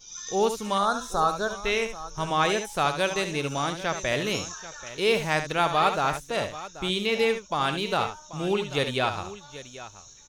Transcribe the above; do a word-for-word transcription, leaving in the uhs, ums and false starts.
ओस्मान सागर ते हमायत सागर दे निर्माण शा पैह्‌लें एह् हैदराबाद आस्तै पीने दे पानी दा मूल जरिया हा।